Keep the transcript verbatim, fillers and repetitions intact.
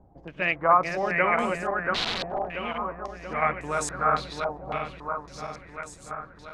Thank God for it. God bless. God bless. God bless.